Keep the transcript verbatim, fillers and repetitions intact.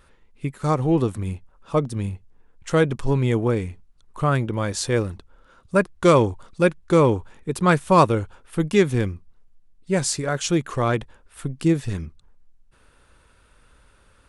He caught hold of me, hugged me, tried to pull me away, crying to my assailant, "Let go! Let go! It's my father! Forgive him!" Yes, he actually cried, "Forgive him!"